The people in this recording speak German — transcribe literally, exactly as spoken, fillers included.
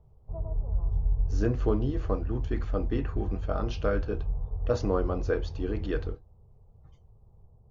Sinfonie von Ludwig van Beethoven veranstaltet, das Neumann selbst dirigierte.